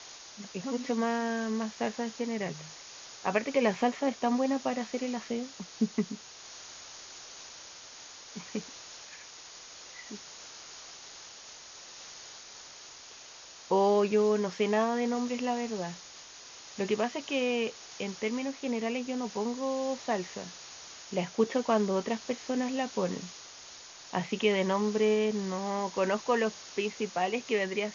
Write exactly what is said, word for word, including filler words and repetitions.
Escucho más, más salsa en general. Aparte que la salsa es tan buena para hacer el aseo. O yo no sé nada de nombres, la verdad. Lo que pasa es que en términos generales yo no pongo salsa. La escucho cuando otras personas la ponen. Así que de nombre no conozco los principales que vendrían